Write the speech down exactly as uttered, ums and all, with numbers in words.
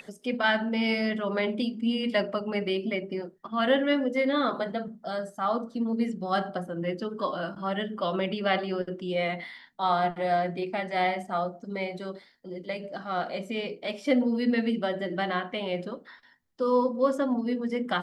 उसके बाद में रोमांटिक भी लगभग मैं देख लेती हूँ। हॉरर में मुझे ना मतलब साउथ की मूवीज बहुत पसंद है, जो हॉरर कॉमेडी वाली होती है। और अ, देखा जाए साउथ में जो लाइक हाँ ऐसे एक्शन मूवी में भी बन- बनाते हैं जो, तो वो सब मूवी मुझे